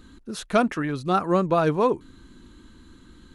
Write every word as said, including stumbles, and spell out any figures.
This country is not run by vote.